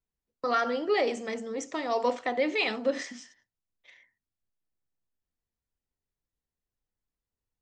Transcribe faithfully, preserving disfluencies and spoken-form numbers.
Lá no inglês, mas no espanhol eu vou ficar devendo.